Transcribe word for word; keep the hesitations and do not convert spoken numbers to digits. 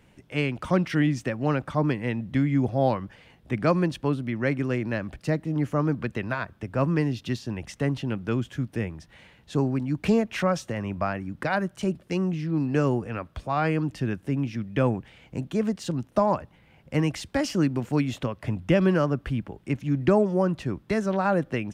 and countries that want to come in and do you harm. The government's supposed to be regulating that and protecting you from it, but they're not. The government is just an extension of those two things. So when you can't trust anybody, you got to take things you know and apply them to the things you don't and give it some thought. And especially before you start condemning other people. If you don't want to, there's a lot of things.